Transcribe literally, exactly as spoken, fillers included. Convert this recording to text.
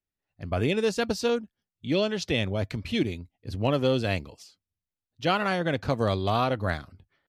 And by the end of this episode, you'll understand why computing is one of those angles. John and I are going to cover a lot of ground,